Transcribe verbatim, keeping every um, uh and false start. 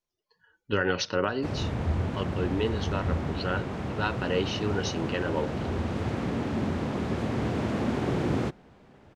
Durant els treballs, el paviment es va reposar i va aparèixer una cinquena volta.